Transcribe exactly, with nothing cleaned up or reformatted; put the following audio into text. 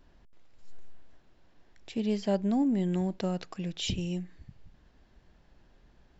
через одну минуту отключи